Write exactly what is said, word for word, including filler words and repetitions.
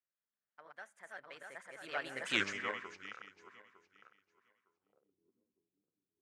Well, that's Tesla basics. Is debugging the computer.